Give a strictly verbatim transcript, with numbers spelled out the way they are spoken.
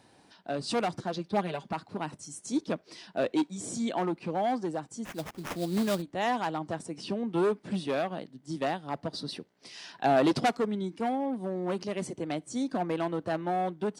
Euh, sur leur trajectoire et leur parcours artistique. Euh, et ici, en l'occurrence, des artistes lorsqu'ils sont minoritaires à l'intersection de plusieurs et de divers rapports sociaux. Euh, les trois communicants vont éclairer ces thématiques en mêlant notamment deux